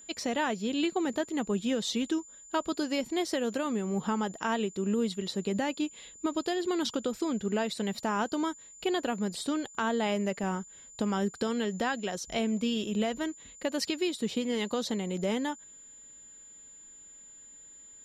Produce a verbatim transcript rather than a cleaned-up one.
εξερράγη λίγο μετά την απογείωσή του από το διεθνές αεροδρόμιο Μουχάμαντ Άλι του Λούισβιλ στο Κεντάκι, με αποτέλεσμα να σκοτωθούν τουλάχιστον επτά άτομα και να τραυματιστούν άλλα έντεκα. Το McDonnell Douglas εμ ντι δέκα, κατασκευής του χίλια εννιακόσια ενενήντα ένα,